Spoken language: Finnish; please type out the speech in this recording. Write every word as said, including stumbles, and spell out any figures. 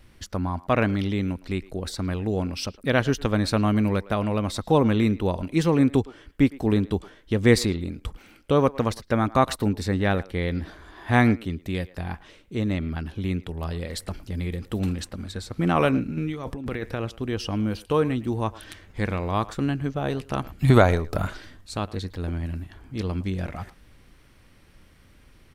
tunnistamaan paremmin linnut liikkuessamme luonnossa. Eräs ystäväni sanoi minulle, että on olemassa kolme lintua, on isolintu, pikkulintu ja vesilintu. Toivottavasti tämän kaksituntisen jälkeen hänkin tietää enemmän lintulajeista ja niiden tunnistamisessa. Minä olen Juha Blomberg ja täällä studiossa on myös toinen Juha, herra Laaksonen. Hyvää iltaa. Hyvää iltaa. Saat esitellä meidän illan vieraat.